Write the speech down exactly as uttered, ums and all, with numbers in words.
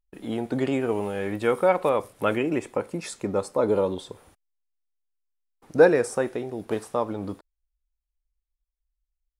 и интегрированная видеокарта нагрелись практически до ста градусов. Далее с сайта Intel представлен